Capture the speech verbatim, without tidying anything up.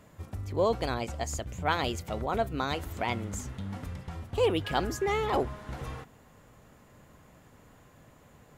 to organise a surprise for one of my friends. Here he comes now.